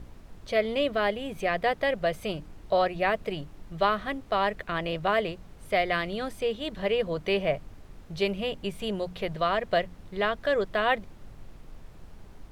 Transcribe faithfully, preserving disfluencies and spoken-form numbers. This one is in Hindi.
चलने वाली ज़्यादातर बसें, और यात्री, वाहन पार्क आने वाले, सैलानियों से ही भरे होते हैं, जिन्हें इसी मुख्य द्वार पर लाकर उतार